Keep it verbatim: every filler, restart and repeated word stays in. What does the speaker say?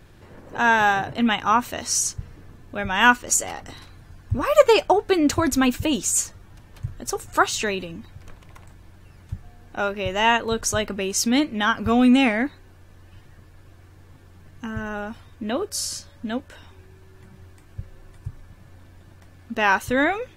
uh, in my office. Where my office at? Why did they open towards my face? It's so frustrating. Okay, that looks like a basement. Not going there. Uh, notes? Nope. Bathroom?